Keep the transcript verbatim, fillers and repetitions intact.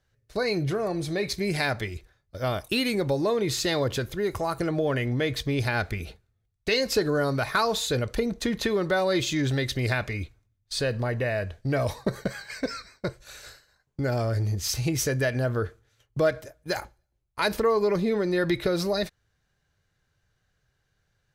Playing drums makes me happy. Uh, eating a bologna sandwich at three o'clock in the morning makes me happy. Dancing around the house in a pink tutu and ballet shoes makes me happy, said my dad. No. No, and he said that never. But I'd throw a little humor in there because life